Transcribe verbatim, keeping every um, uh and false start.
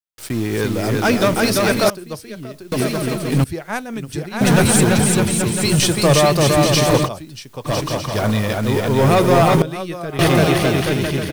في ايضا في سياقات اضافيه انه في عالم الجريمه في انشطارات في انشقاقات يعني يعني وهذا عمليه تاريخيه